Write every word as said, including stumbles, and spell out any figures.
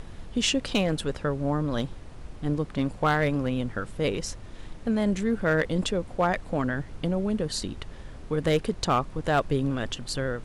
He shook hands with her warmly, and looked inquiringly in her face, and then drew her into a quiet corner in a window seat, where they could talk without being much observed.